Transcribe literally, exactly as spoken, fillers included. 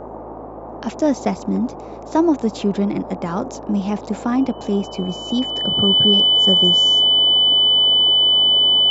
After assessment, some of the children and adults may have to find a place to receive the appropriate service.